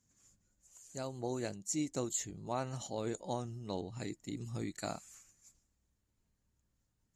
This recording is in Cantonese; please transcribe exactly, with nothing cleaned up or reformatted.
有無人知道荃灣海安路係點去㗎